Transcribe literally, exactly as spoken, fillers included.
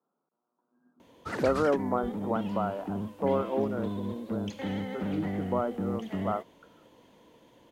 Several months went by as store owners in England refused to buy Jerome's clock.